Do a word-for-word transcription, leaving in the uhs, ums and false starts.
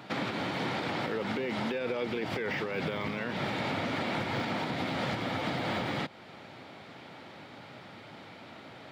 There's a big, dead, ugly fish right down there.